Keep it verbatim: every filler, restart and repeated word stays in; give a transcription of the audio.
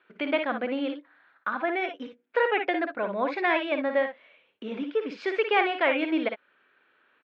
ത്തിന്റെ കമ്പനിയിൽ അവന് ഇത്ര പെട്ടെന്ന് പ്രൊമോഷനായി എന്നത് എനിക്ക് വിശ്വസിക്കാനേ കഴിയുന്നില്ല.